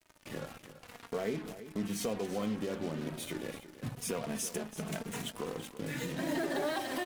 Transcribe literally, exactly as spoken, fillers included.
Yeah. Right? We just saw the one dead one yesterday. So, and I stepped on it, which was gross. But, yeah.